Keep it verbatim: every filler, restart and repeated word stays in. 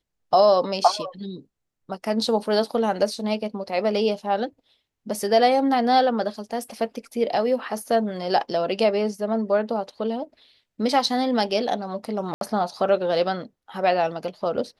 اه ماشي، انا ما كانش المفروض ادخل هندسة عشان هي كانت متعبة ليا فعلا. بس ده لا يمنع ان انا لما دخلتها استفدت كتير قوي، وحاسة ان لا، لو رجع بيا الزمن برضه هدخلها. مش عشان المجال، انا ممكن لما اصلا اتخرج غالبا هبعد عن المجال خالص.